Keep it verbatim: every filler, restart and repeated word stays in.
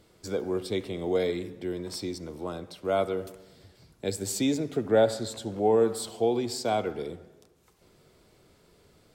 that we're taking away during the season of Lent. Rather, as the season progresses towards Holy Saturday,